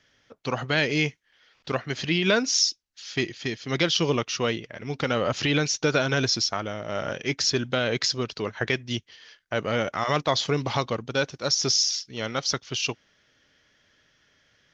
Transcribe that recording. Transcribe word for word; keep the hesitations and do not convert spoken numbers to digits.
تروح بقى ايه، تروح مفريلانس في في في مجال شغلك شويه. يعني ممكن ابقى فريلانس داتا اناليسس على اكسل بقى، اكسبرت والحاجات دي. هيبقى عملت عصفورين بحجر، بدات تاسس يعني نفسك في الشغل.